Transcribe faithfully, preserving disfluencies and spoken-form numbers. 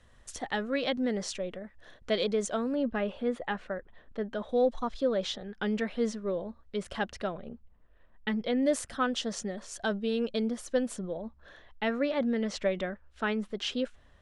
to every administrator that it is only by his effort that the whole population under his rule is kept going. And in this consciousness of being indispensable, every administrator finds the chief